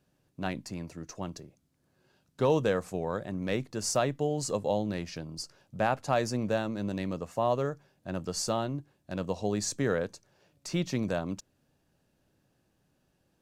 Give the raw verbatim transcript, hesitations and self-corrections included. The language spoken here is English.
nineteen through twenty. Go therefore and make disciples of all nations, baptizing them in the name of the Father, and of the Son, and of the Holy Spirit, teaching them